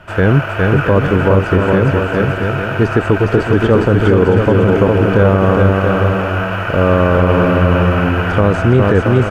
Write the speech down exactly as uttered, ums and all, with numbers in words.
F M, patru Varsy F M, este făcută special pentru Europa, pentru a putea uh, transmite